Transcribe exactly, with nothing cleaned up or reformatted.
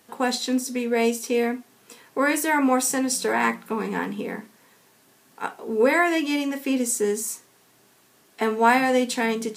questions to be raised here? Or is there a more sinister act going on here? Uh, where are they getting the fetuses? And why are they trying to